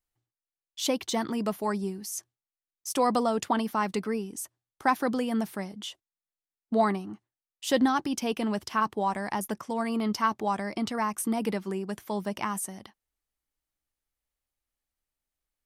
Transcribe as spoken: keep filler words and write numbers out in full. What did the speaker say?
Shake gently before use. Store below twenty-five degrees, preferably in the fridge. Warning: should not be taken with tap water as the chlorine in tap water interacts negatively with fulvic acid.